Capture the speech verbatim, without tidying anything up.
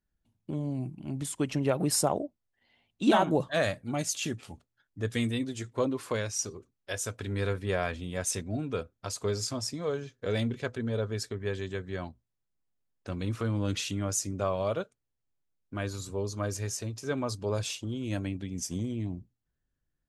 um, um biscoitinho de água e sal e Não, água. é, mas tipo, dependendo de quando foi essa, essa primeira viagem e a segunda, as coisas são assim hoje. Eu lembro que a primeira vez que eu viajei de avião também foi um lanchinho assim da hora, mas os voos mais recentes é umas bolachinhas, amendoinzinho.